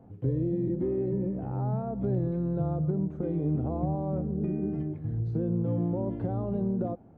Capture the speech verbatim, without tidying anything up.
Baby, I've been, I've been praying hard. Said no more counting dollars.